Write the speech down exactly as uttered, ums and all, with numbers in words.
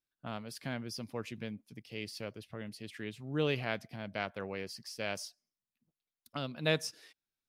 um, as kind of as unfortunately been the case throughout this program's history, has really had to kind of bat their way of success. Um, and that's